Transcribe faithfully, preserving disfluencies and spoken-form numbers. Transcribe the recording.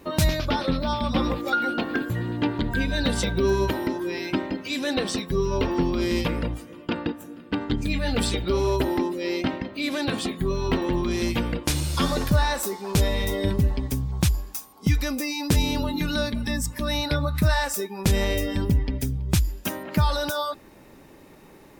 Even if she go away, even if she go away, even if she go away, even if she go away, I'm a classic man. You can be mean when you look this clean. I'm a classic man. Calling on